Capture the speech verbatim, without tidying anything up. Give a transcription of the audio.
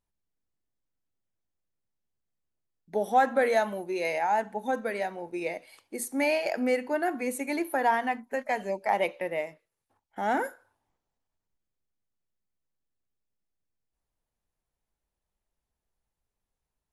बहुत बढ़िया मूवी है यार, बहुत बढ़िया मूवी है। इसमें मेरे को ना बेसिकली फरहान अख्तर का जो कैरेक्टर है। हाँ।